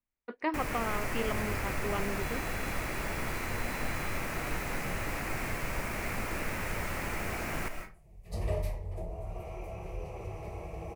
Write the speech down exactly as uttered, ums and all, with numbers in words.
Kah apa film satuan gitu?